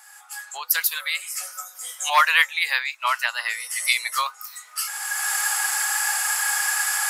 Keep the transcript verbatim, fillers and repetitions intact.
both sets will be moderately heavy, not ज़्यादा heavy, क्योंकि मेरे को